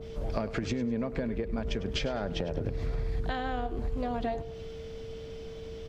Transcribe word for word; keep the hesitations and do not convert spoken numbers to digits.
I presume you're not going to get much of a charge out of it? Um, no, I don't.